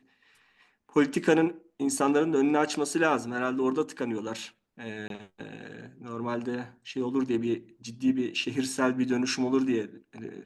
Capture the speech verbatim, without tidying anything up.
Politikanın insanların önünü açması lazım. Herhalde orada tıkanıyorlar. Ee, normalde şey olur diye bir ciddi bir şehirsel bir dönüşüm olur diye